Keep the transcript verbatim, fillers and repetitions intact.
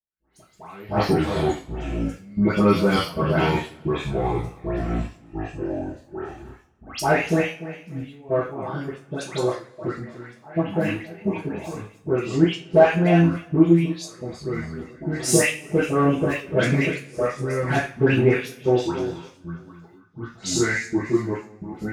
With those that around. I think you are one hundred percent correct. I don't think there's Reach Batman movies, Reach Saint with their own thing, but make it Batman, bring the exposure. Saint within the